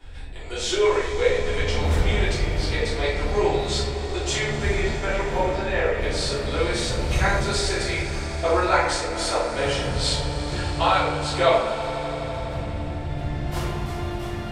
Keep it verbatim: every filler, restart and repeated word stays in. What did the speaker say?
In Missouri, where individual communities get to make the rules, the two biggest metropolitan areas, Saint Louis and Kansas City, are relaxing some measures. Iowa's governor